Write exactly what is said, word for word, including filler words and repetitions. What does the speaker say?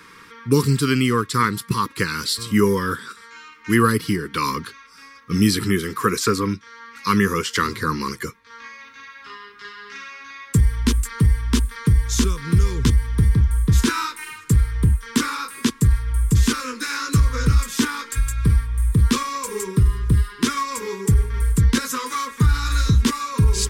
Welcome to the New York Times Popcast, your We Write Here, dog, a music news and criticism. I'm your host, John Caramonica. Sub no. Stop. Drop. Shut them down, open up shop. Oh, no. That's how rough riders roll.